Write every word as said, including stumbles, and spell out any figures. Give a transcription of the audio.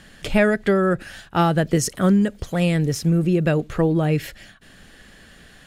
character uh, that this Unplanned, this movie about pro-life